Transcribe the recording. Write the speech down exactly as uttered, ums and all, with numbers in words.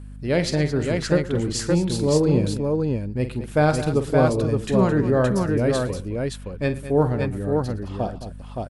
The ice anchors were tripped and we steamed slowly in, slowly in, making fast to the floe, to the two hundred yards to the ice foot, and four hundred yards to the hut.